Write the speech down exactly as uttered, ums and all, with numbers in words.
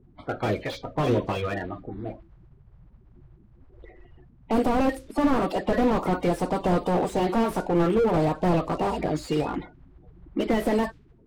sitä kaikesta paljon paljon enemmän kuin me. Entä olet sanonut, että demokratiassa toteutuu usein kansakunnan luulo ja pelko tahdon sijaan? Miten se